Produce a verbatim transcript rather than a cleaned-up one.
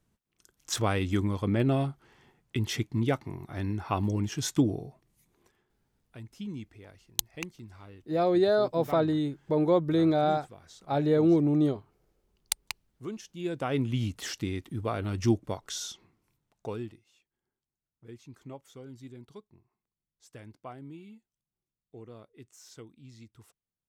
Zwei jüngere Männer in schicken Jacken, ein harmonisches Duo. Ein Teenie-Pärchen, Händchen halten. Yauye ofali bongo blinga aliengu nunio. Wünsch dir dein Lied steht über einer Jukebox. Goldig. Welchen Knopf sollen sie denn drücken? Stand by me oder It's so easy to